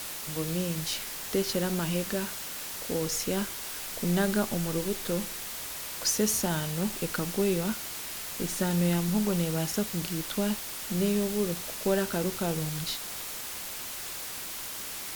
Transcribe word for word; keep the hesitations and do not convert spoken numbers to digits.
ngo mingi kutekyera amahega kwosya kunaga omu rubuto kusa esaano ekagweywa esaano ya muhogo nebaasa kugiitwa n'ey'oburo kukora akaru karungi.